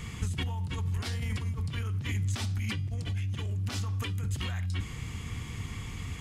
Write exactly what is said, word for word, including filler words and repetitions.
Spark the flame in the building to be born. Yo, raise up at the track.